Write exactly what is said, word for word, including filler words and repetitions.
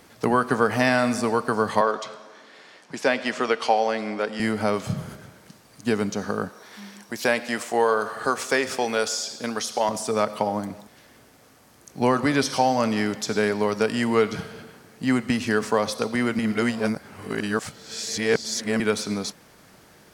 the work of her hands, the work of her heart. We thank you for the calling that you have given to her. We thank you for her faithfulness in response to that calling. Lord, we just call on you today, Lord, that you would you would be here for us, that we would be in your see us in this.